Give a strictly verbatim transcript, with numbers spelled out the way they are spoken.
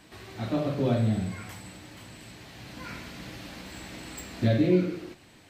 atau ketuanya. Jadi